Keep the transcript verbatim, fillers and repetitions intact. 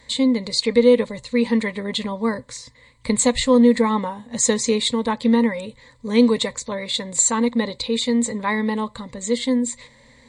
and distributed over three hundred original works, conceptual new drama, associational documentary, language explorations, sonic meditations, environmental compositions,